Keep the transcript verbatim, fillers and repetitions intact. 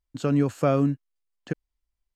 on your phone